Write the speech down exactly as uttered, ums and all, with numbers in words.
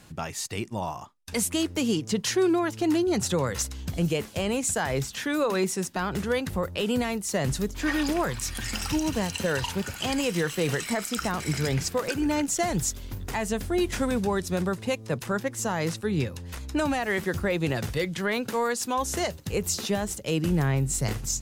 by state law. Escape the heat to True North convenience stores and get any size True Oasis fountain drink for eighty-nine cents with True Rewards. Cool that thirst with any of your favorite Pepsi fountain drinks for eighty-nine cents. As a free True Rewards member, pick the perfect size for you. No matter if you're craving a big drink or a small sip, it's just eighty-nine cents.